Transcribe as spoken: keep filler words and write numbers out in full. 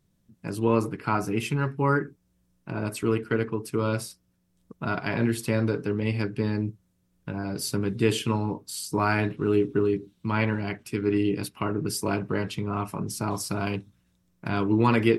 as well as the causation report. Uh, that's really critical to us. Uh, I understand that there may have been uh, some additional slide, really, really minor activity as part of the slide branching off on the south side. Uh, we want to get